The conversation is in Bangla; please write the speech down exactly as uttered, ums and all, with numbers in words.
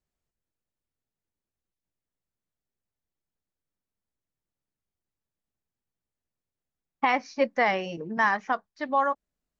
হ্যাঁ সেটাই। না, সবচেয়ে বড়